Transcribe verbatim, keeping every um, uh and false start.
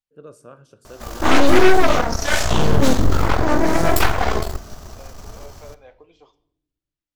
كده الصراحة الشخصية كلها فعلا هي كل شخص